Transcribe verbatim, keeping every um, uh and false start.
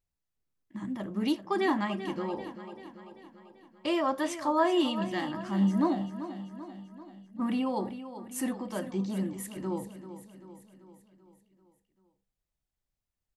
なんだろう、ぶりっ子ではないけど、え、私可愛いみたいな感じのノリをすることはできるんですけど、